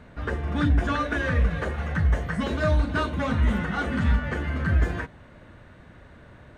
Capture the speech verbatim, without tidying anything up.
Good job, Romeu da Porte. Rapidinho.